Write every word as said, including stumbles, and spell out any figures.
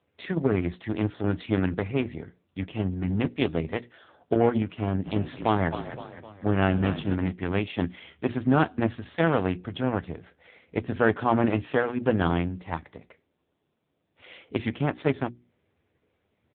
two ways to influence human behavior. You can manipulate it, or you can inspire it. When I mention manipulation, this is not necessarily pejorative. It's a very common and fairly benign tactic. If you can't say something